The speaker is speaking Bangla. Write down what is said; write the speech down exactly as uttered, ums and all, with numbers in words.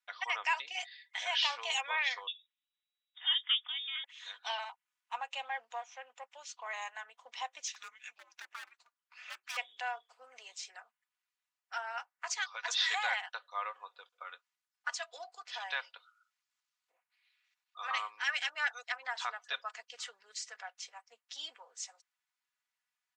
এখন আপনি কালকে হ্যাঁ কালকে আমার আমাকে আমার বয়ফ্রেন্ড প্রপোজ করে আর আমি খুব হ্যাপি ছিলাম এবং তারপর আমি খুব একটা ঘুম দিয়েছিলাম। আচ্ছা হয়তো সেটা একটা কারণ হতে পারে। আচ্ছা ও কোথায়? সেটা একটা মানে আমি আমি আমি না আসলে আপনার কথা কিছু বুঝতে পারছি না, আপনি কি বলছেন?